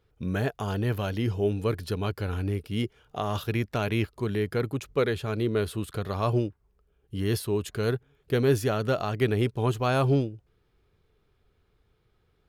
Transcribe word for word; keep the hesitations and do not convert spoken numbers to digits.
میں آنے والی ہوم ورک جمع کرانے کی آخری تاریخ کو لے کر کچھ پریشانی محسوس کر رہا ہوں، یہ سوچ کر کہ میں زیادہ آگے نہیں پہنچ پایا ہوں۔